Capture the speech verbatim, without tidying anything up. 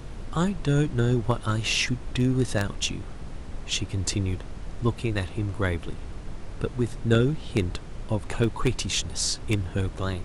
"I don't know what I should do without you," she continued, looking at him gravely, but with no hint of coquettishness in her glance.